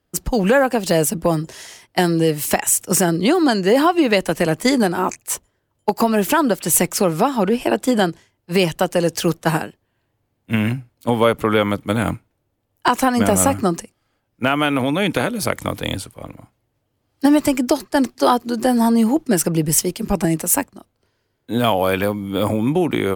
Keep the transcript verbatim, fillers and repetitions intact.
polare råkar förtälla sig på en, en fest. Och sen, jo men det har vi ju vetat hela tiden att. Och kommer det fram efter sex år, vad har du hela tiden vetat eller trott det här? Mm. Och vad är problemet med det? Att han inte men, har sagt någonting. Nej, men hon har ju inte heller sagt någonting i så fall. Va? Nej, men jag tänker dottern, att den han är ihop med ska bli besviken på att han inte har sagt något. Ja, eller hon borde ju